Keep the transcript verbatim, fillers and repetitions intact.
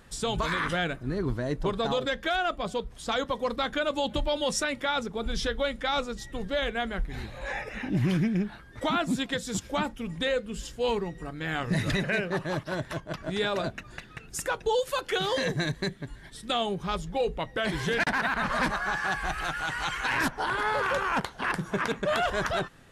São pra nego velho. Nego velho, cortador de cana, passou, saiu pra cortar a cana, voltou pra almoçar em casa. Quando ele chegou em casa, disse, tu vê, né, minha querida? Quase que esses quatro dedos foram pra merda. E ela... Escapou o facão! Não, rasgou o papel higiênico.